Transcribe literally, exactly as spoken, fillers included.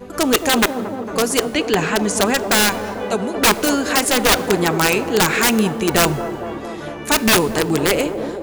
Công nghệ cao một có diện tích là hai mươi sáu héc ta, tổng mức đầu tư hai giai đoạn của nhà máy là hai nghìn tỷ đồng. Phát biểu tại buổi lễ,